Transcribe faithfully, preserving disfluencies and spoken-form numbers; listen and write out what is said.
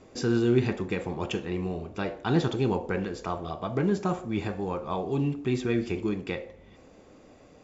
necessarily have to get from orchard anymore like unless you're talking about branded stuff lah but branded stuff we have our our own place where we can go and get